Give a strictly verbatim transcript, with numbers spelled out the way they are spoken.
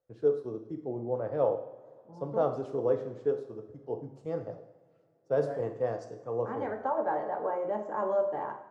relationships with the people we want to help. Mm-hmm. Sometimes it's relationships with the people who can help. So that's right. Fantastic. I love I that. never thought about it that way. That's I love that.